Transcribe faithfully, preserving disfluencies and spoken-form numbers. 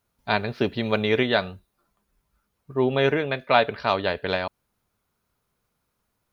อ่านหนังสือพิมพ์วันนี้หรือยัง รู้มั้ยเรื่องนั้นกลายเป็นข่าวใหญ่ไปแล้ว